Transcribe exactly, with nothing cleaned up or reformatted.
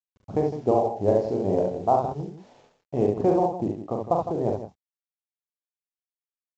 président et actionnaire est Marny, est présenté comme partenaire